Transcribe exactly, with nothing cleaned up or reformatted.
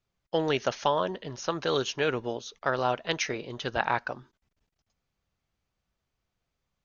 Only the Faun and some village notables are allowed entry into the Achum.